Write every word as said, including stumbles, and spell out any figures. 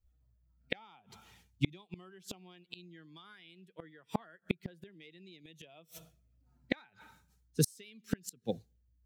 God. You don't murder someone in your mind or your heart because they're made in the image of God. It's the same principle.